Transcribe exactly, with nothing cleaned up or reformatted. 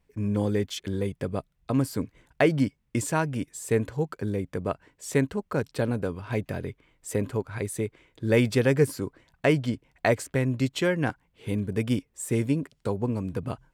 knowledge ꯂꯩꯇꯕ ꯑꯃꯁꯨꯡ ꯑꯩꯒꯤ ꯏꯁꯥꯒꯤ ꯁꯦꯟꯊꯣꯛ ꯂꯩꯇꯕ ꯁꯦꯟꯊꯣꯛꯀ ꯆꯥꯟꯅꯗꯕ ꯍꯥꯏꯇꯥꯔꯦ ꯁꯦꯟꯊꯣꯛ ꯍꯥꯏꯁꯦ ꯂꯩꯖꯔꯒꯁꯨ ꯑꯩꯒꯤ ꯑꯦꯛꯁꯄꯦꯟꯗꯤꯆꯔꯅ ꯍꯦꯟꯕꯗꯒꯤ ꯁꯦꯚꯤꯡ ꯇꯧꯕ ꯉꯝꯗꯕ